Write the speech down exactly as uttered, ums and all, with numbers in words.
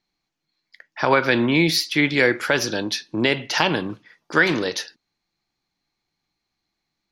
However, new studio president Ned Tannen greenlit.